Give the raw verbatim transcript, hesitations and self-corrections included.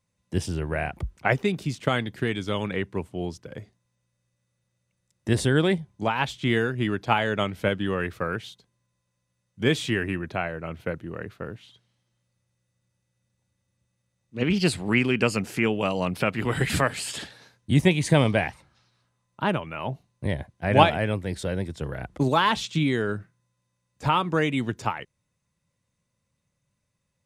this is a wrap. I think he's trying to create his own April Fool's Day. This early? Last year, he retired on February first. This year, he retired on February first. Maybe he just really doesn't feel well on February first. You think he's coming back? I don't know. Yeah, I don't, I don't think so. I think it's a wrap. Last year, Tom Brady retired.